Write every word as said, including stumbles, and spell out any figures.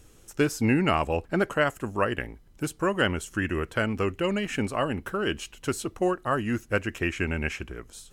this new novel, and the craft of writing. This program is free to attend, though donations are encouraged to support our youth education initiatives.